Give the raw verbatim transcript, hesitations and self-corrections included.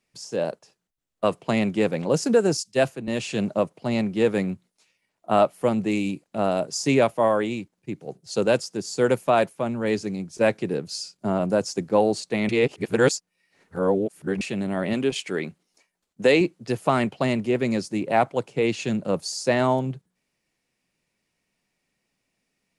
set of planned giving. Listen to this definition of planned giving uh, from the uh, C F R E people. So that's the Certified Fundraising Executives. Uh, that's the gold standard in our industry. They define planned giving as the application of sound